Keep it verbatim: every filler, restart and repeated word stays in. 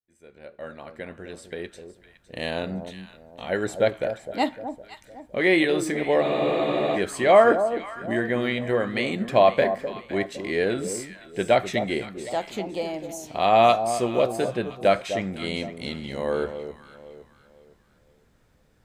that are not going to participate, and I respect that. Yeah. Okay, you're listening to B F C R. We are going to our main topic, which is deduction games. Deduction games. Uh, so what's a deduction game in your